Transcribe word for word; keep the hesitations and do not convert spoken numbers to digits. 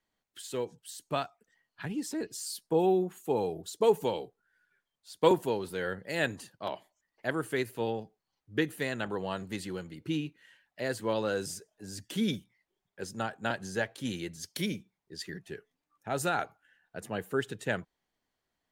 so spot. How do you say it? Spofo, Spofo, Spofo is there, and oh, ever faithful, big fan number one, Vizio M V P, as well as Zki, as not not Zeki, it's Zki is here too. How's that? That's my first attempt